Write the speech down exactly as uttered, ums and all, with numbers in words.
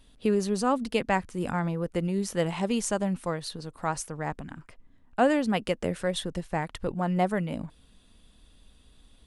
He was resolved to get back to the army with the news that a heavy Southern force was across the Rappahannock. Others might get there first with the fact, but one never knew.